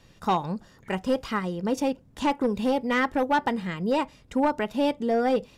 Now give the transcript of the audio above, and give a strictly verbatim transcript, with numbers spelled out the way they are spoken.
ของประเทศไทยไม่ใช่แค่กรุงเทพนะเพราะว่าปัญหาเนี้ยทั่วประเทศเลย